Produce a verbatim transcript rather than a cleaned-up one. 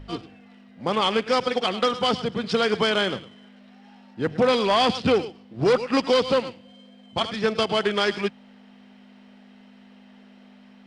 మన అనకాపల్లికి ఒక under pass తెప్పించలేకపోయారు ఆయన. ఎప్పుడో లాస్ట్ ఓట్ల కోసం భారతీయ జనతా పార్టీ నాయకులు